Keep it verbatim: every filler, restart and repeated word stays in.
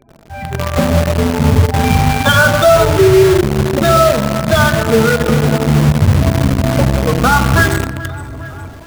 I believe no doctor.